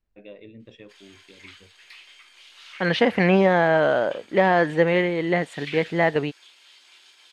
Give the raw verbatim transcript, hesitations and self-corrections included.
حاجة ايه اللي انت شايفه فيها بالظبط؟ انا شايف ان هي لها زميل، لها سلبيات لها ايجابيات.